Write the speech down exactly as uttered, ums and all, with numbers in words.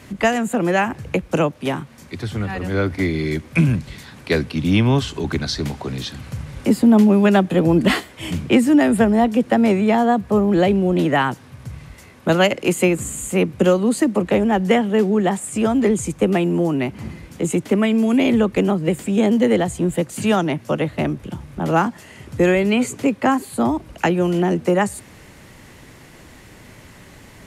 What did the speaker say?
Cada enfermedad es propia. ¿Esta es una claro. enfermedad que, que adquirimos o que nacemos con ella? Es una muy buena pregunta. Es una enfermedad que está mediada por la inmunidad, ¿verdad? Se, se produce porque hay una desregulación del sistema inmune. El sistema inmune es lo que nos defiende de las infecciones, por ejemplo, ¿verdad? Pero en este caso hay una alteración